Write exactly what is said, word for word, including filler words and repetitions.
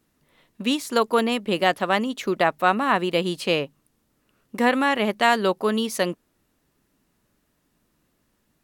વીસ લોકોને ભેગા થવાની છૂટ આપવામાં આવી રહી છે. ઘરમાં રહેતા લોકોની સંખ્યા